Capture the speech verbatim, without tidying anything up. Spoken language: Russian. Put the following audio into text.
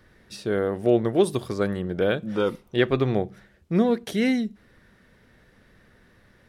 волны воздуха за ними, да? Да. Я подумал, ну окей.